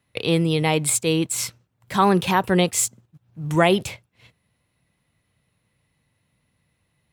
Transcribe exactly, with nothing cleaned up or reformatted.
in the United States. Colin Kaepernick's right